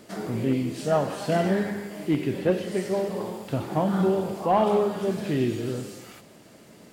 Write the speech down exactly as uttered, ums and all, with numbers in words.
from being self-centered, egotistical, to humble followers of Jesus.